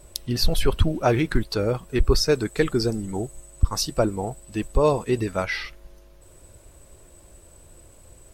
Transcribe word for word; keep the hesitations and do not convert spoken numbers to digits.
Ils sont surtout agriculteurs et possèdent quelques animaux, principalement des porcs et des vaches.